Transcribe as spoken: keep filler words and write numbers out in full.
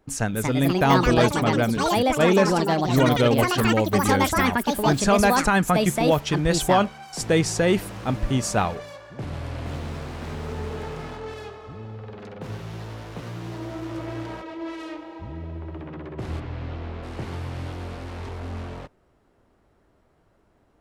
Send there's a link down below to my Remnants playlist. You want to go watch some more videos now. Until next time, thank you for watching this one. Stay safe and peace out.